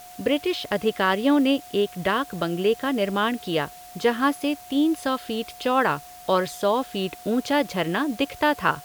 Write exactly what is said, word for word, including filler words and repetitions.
British अधिकारियों ने एक डाक बंगले का निर्माण किया जहाँ से तीन सौ फीट चौड़ा और सौ फीट ऊँचा झरना दिखता था।